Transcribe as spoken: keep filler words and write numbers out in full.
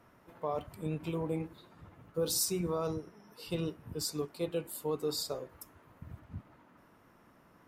Park, including Percival Hill, is located further south.